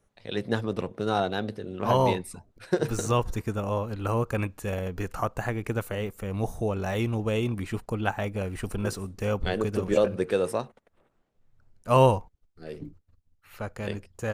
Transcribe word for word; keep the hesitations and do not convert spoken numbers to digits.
خلتني احمد ربنا على نعمة ان الواحد اه بينسى. بالظبط كده، اه اللي هو كانت آه، بيتحط حاجة كده في عي... في مخه ولا عينه، باين بيشوف كل حاجة، بيشوف الناس قدامه عينه وكده ومش بتبيض عارف. كده صح؟ اه. ايوه. فكانت فاكر.